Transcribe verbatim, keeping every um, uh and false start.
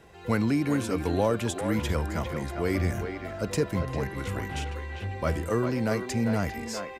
When leaders of the largest retail companies weighed in, a tipping point was reached. By the early nineteen nineties,